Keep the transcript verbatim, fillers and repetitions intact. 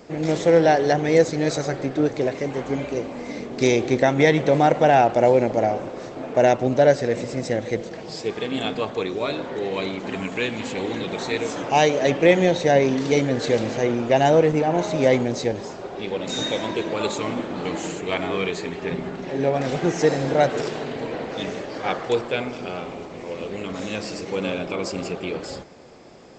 No solo la, las medidas, sino esas actitudes que la gente tiene que, que, que cambiar y tomar para, para, bueno, para, para apuntar hacia la eficiencia energética. ¿Se premian a todas por igual o hay primer premio, segundo, tercero? Hay, hay premios y hay, y hay menciones, hay ganadores, digamos, y hay menciones. Y bueno, justamente, ¿cuáles son los ganadores en este año? Lo van a conocer en un rato. ¿Apuestan a, o de alguna manera, si se pueden adelantar las iniciativas?